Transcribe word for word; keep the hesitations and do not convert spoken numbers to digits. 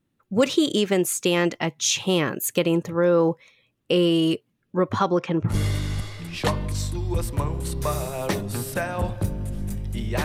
would he even stand a chance getting through a Republican? Jogue suas mãos para o céu.